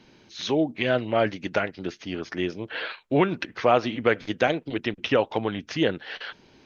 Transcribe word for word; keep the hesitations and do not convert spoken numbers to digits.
so gern mal die Gedanken des Tieres lesen und quasi über Gedanken mit dem Tier auch kommunizieren.